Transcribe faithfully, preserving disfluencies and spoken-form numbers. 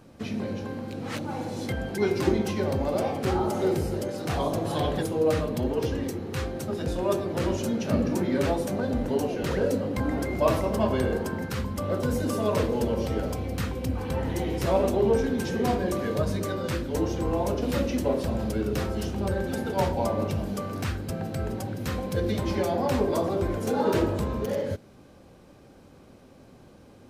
quel 조리치야마라 아동 사케 소라는 노노시 그래서 소라는 노노시는 참 조리 예라스면 노노시야 바산마 베 그래서 소라 노노시야 소라 노노시는 주만에 게 바시케는 노노시로 진짜 치바산 베데 주만에 진짜 가파라 참 에티치야마 가서